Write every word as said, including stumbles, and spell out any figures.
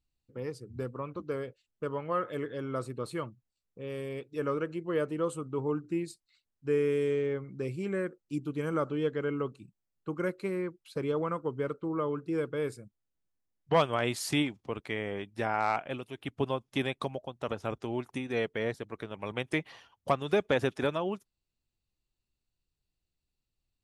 G P S. De pronto te, te pongo el- el- la situación. Eh, y el otro equipo ya tiró sus dos ultis de, de healer y tú tienes la tuya que eres Loki. ¿Tú crees que sería bueno copiar tú la ulti de P S? Bueno, ahí sí, porque ya el otro equipo no tiene cómo contrarrestar tu ulti de D P S, porque normalmente cuando un D P S tira una ulti,